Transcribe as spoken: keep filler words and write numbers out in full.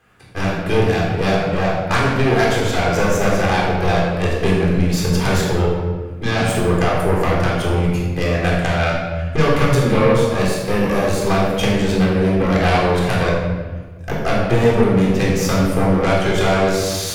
Uh, good habit. Yeah, yeah. I do exercise. That's that's a habit that has been with me since high school. I Yeah. used to work out four or five times a week, and that kind of, you know, it comes and goes as as life changes and everything. But like I always kind of, I've been able to maintain some form of exercise